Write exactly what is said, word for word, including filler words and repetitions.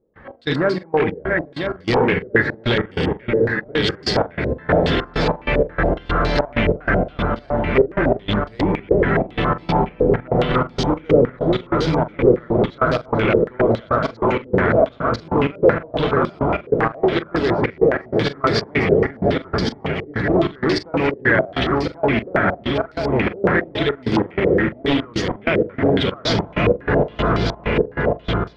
Señal de memoria.